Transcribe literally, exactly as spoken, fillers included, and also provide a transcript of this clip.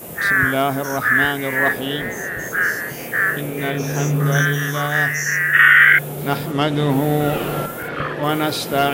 بسم الله الرحمن الرحيم. إن الحمد لله نحمده ونستعينه